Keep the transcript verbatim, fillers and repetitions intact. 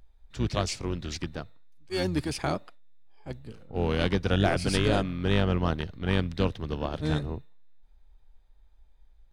تو ترانسفير ويندوز قدام. في عندك اسحاق حق اوه اقدر العب من ايام من ايام المانيا من ايام دورتموند الظاهر كان هو